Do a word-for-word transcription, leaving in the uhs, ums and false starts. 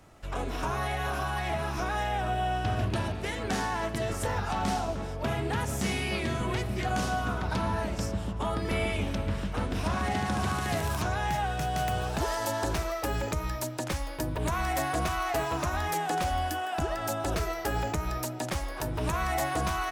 I'm higher, higher, higher. Nothing matters at all when I see you with your eyes on me. I'm higher, higher, higher. Higher, higher, higher. I'm higher, higher.